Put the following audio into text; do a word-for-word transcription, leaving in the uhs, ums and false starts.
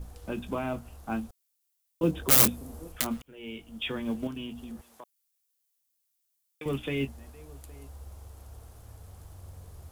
as well. And good scores from play, ensuring a one eighteen. They will face